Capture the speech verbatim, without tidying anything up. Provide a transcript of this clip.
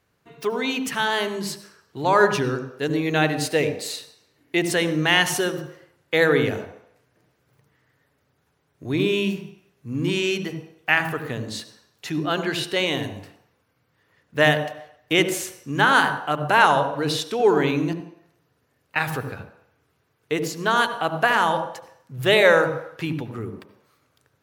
three times larger than the United States. It's a massive area. We need Africans to understand that it's not about restoring Africa. It's not about their people group.